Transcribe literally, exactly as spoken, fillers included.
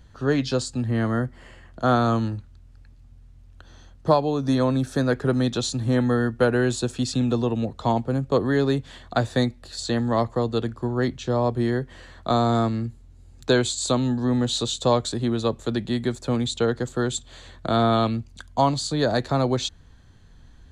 Great Justin Hammer. Um, probably the only thing that could have made Justin Hammer better is if he seemed a little more competent. But really, I think Sam Rockwell did a great job here. Um, there's some rumors, such talks that he was up for the gig of Tony Stark at first. Um, honestly, I kind of wish...